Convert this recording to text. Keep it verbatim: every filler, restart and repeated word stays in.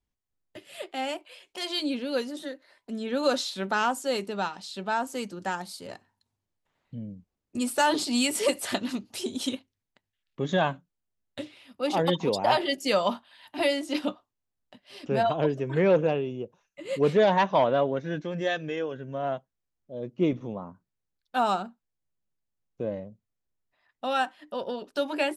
哎，但是你如果就是你如果十八岁，对吧？十八岁读大学，嗯，你三十一岁才能毕业。不是啊，为什么？二十九啊，我是二十九，二十九，没对，有，二十九没有三十一，我这还好的，我是中间没有什么呃 gap 嘛，嗯，对，我我我都不敢